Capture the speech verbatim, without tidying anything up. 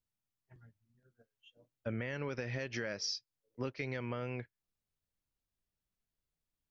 A man with a headdress looking among